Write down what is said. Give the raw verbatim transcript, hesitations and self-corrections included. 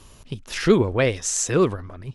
He threw away his silver money.